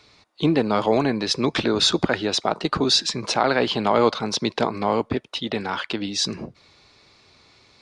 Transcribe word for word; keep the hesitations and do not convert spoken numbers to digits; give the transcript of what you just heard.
In den Neuronen des Nucleus suprachiasmaticus sind zahlreiche Neurotransmitter und Neuropeptide nachgewiesen.